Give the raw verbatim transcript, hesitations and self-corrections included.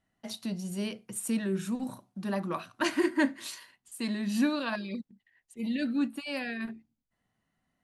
Je te disais, c'est le jour de la gloire. C'est le jour, heu, c'est le goûter, heu